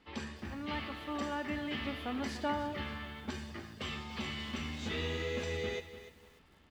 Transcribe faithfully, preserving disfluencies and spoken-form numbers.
And like a fool I believed it from the start.